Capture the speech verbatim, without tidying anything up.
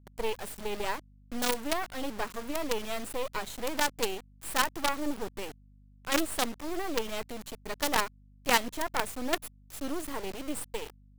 पात्रे असलेल्या नवव्या आणि दहाव्या लेण्यांचे आश्रयदाते सातवाहन होते आणि संपूर्ण लेण्यातील चित्रकला त्यांच्यापासूनच सुरू झालेली दिसते.